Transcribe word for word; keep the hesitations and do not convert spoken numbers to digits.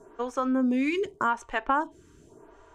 "Girls on the moon?" asked Peppa.